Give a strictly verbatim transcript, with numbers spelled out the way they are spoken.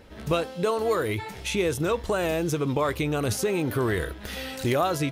But don't worry, she has no plans of embarking on a singing career. The Aussie